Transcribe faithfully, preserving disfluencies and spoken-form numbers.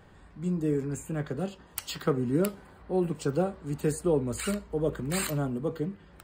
bin devrin üstüne kadar çıkabiliyor. Oldukça da vitesli olması o bakımdan önemli. Bakın